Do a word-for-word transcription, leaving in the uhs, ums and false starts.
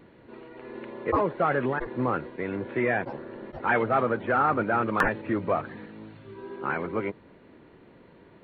It all started last month in Seattle. I was out of a job and down to my last few bucks. I was looking